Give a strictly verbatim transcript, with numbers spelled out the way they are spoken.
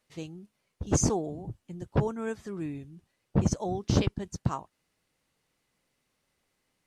He saw, in the corner of the room, his old shepherd's pouch.